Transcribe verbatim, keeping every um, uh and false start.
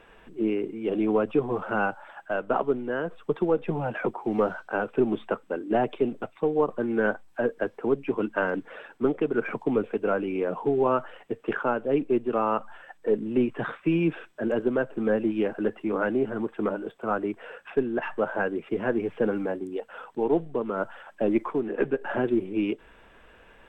يعني يواجهها بعض الناس وتواجهها الحكومة في المستقبل. لكن أتصور أن التوجه الآن من قبل الحكومة الفيدرالية هو اتخاذ أي إجراء لتخفيف الأزمات المالية التي يعانيها المجتمع الأسترالي في اللحظة هذه في هذه السنة المالية، وربما يكون عبء هذه